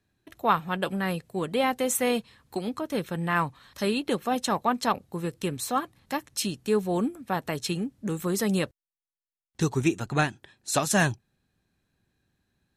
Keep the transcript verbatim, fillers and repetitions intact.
Kết quả hoạt động này của đê a tê xê cũng có thể phần nào thấy được vai trò quan trọng của việc kiểm soát các chỉ tiêu vốn và tài chính đối với doanh nghiệp. Thưa quý vị và các bạn, rõ ràng